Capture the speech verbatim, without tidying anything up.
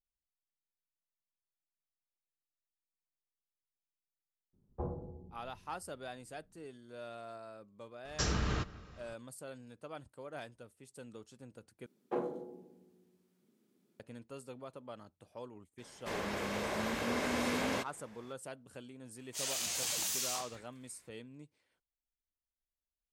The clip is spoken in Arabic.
على حسب يعني ساعات ال- ببقى قاعد. آه، مثلا طبعا الكوارع انت مفيش سندوتشات انت كده، لكن انت قصدك بقى طبعا على الطحال والفشه على حسب والله. ساعات بخليه ينزل لي طبق مشكل كده اقعد اغمس، فاهمني؟